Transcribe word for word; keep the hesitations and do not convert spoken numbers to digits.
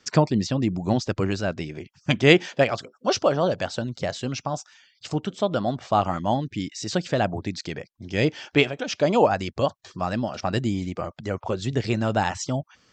contre l'émission des Bougons, c'était pas juste à la T V. OK? Fait, en tout cas, moi, je suis pas le genre de personne qui assume. Je pense qu'il faut toutes sortes de monde pour faire un monde, puis c'est ça qui fait la beauté du Québec. OK? Puis, fait que là, je cognais à des portes. Je vendais, moi, je vendais des, des, des, des produits de rénovation